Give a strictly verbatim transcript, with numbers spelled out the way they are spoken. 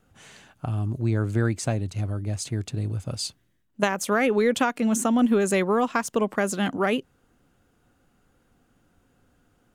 um, we are very excited to have our guest here today with us. That's right. We're talking with someone who is a rural hospital president right